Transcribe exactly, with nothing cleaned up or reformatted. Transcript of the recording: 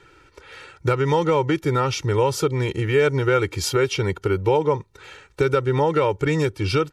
Da bi mogao biti naš milosrdni i vjerni veliki svećenik pred Bogom, te da bi mogao prinijeti žrtvu